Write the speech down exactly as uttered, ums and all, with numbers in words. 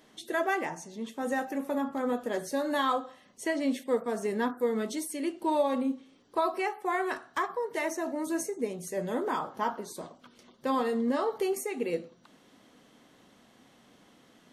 de trabalhar. Se a gente fazer a trufa na forma tradicional, se a gente for fazer na forma de silicone, qualquer forma, acontece alguns acidentes, é normal, tá, pessoal? Então, olha, não tem segredo.